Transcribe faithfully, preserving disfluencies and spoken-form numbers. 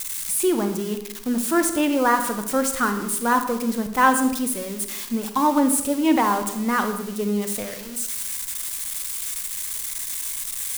See, Wendy, when the first baby laughed for the first time, its laugh broke into a thousand pieces, and they all went skipping about, and that was the beginning of fairies.